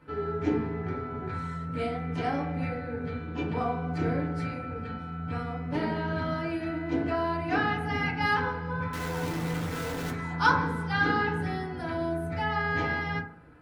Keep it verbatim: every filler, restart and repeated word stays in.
Can't help you, won't hurt you. Don't tell you got yours, I got mine. All the stars in the